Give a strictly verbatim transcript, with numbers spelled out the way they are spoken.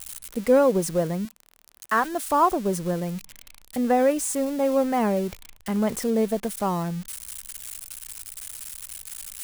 The girl was willing, and the father was willing, and very soon they were married and went to live at the farm.